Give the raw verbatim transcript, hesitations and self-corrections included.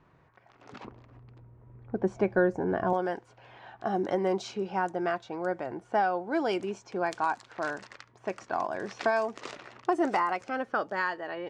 with the stickers and the elements. Um, and then she had the matching ribbons. So really these two I got for six dollars. So it wasn't bad. I kind of felt bad that I